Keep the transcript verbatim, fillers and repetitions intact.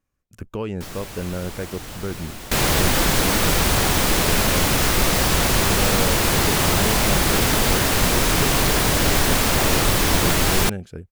de kooi instapt en uh, kijken wat er gebeurt nu. Uh, ik zei,